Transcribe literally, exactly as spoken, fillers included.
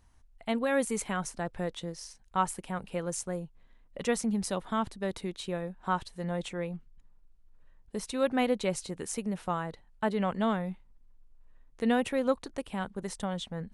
"And where is this house that I purchase?" asked the Count carelessly, addressing himself half to Bertuccio, half to the notary. The steward made a gesture that signified, "I do not know." The notary looked at the Count with astonishment.